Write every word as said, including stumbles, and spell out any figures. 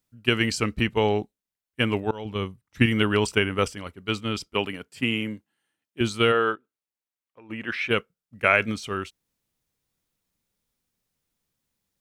giving some people in the world of treating their real estate investing like a business, building a team. Is there a leadership guidance or